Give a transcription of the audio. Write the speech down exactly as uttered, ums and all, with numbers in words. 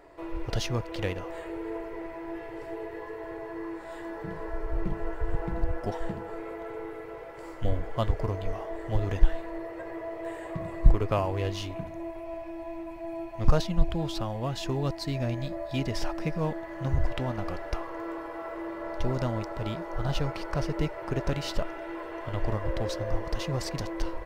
私は嫌いだ。ごもうあの頃には戻れない。これが親父。昔の父さんは正月以外に家で酒を飲むことはなかった。冗談を言ったり話を聞かせてくれたりした。あの頃の父さんが私は好きだった。